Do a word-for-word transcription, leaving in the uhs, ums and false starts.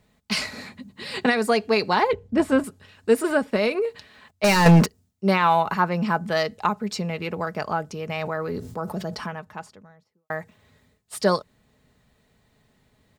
And I was like, wait, what? This is this is a thing? And now, having had the opportunity to work at LogDNA, where we work with a ton of customers who are still